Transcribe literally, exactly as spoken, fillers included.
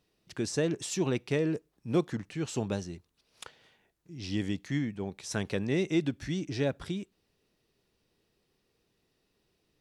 que celles sur lesquelles nos cultures sont basées. J'y ai vécu donc cinq années et depuis, j'ai appris